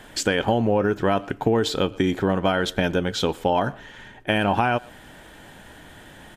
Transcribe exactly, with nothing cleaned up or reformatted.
stay-at-home order throughout the course of the coronavirus pandemic so far. And Ohio